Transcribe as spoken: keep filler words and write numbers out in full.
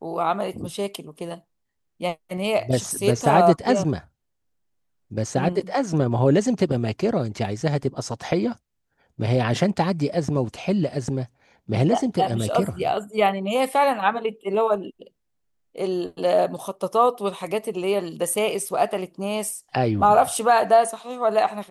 وعملت مشاكل وكده. يعني هي بس بس شخصيتها عدت فيها. ازمه. بس عدت مم. ازمه، ما هو لازم تبقى ماكره، انت عايزاها تبقى سطحيه؟ ما هي عشان تعدي ازمه وتحل ازمه، ما هي لا لازم لا، تبقى مش ماكره. قصدي قصدي يعني ان هي فعلا عملت اللي هو المخططات والحاجات اللي هي الدسائس، وقتلت ناس. ما ايوه. اعرفش بقى ده صحيح ولا لا، احنا